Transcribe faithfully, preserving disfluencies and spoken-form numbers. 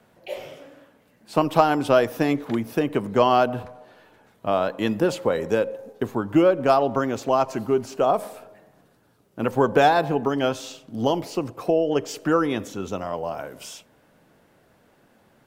Sometimes I think we think of God uh, in this way, that if we're good, God will bring us lots of good stuff, and if we're bad, he'll bring us lumps of coal experiences in our lives.